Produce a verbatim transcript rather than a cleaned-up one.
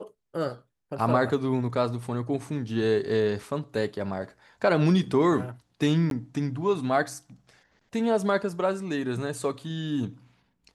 Ah, pode A marca falar. do, no caso do fone, eu confundi. É, é Fantech a marca. Cara, monitor Ah, tem, tem duas marcas. Tem as marcas brasileiras, né? Só que